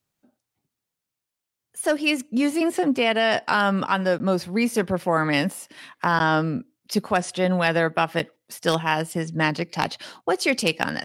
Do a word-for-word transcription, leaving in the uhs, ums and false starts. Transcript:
So he's using some data um, on the most recent performance um, to question whether Buffett still has his magic touch. What's your take on this?